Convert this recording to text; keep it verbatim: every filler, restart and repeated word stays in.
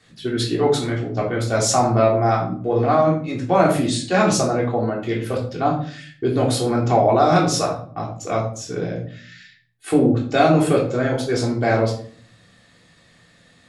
Jag tror du skriver också med fottapp just det här samband med både med, inte bara den fysiska hälsan när det kommer till fötterna utan också mentala hälsa. Att, att eh, foten och fötterna är också det som bär oss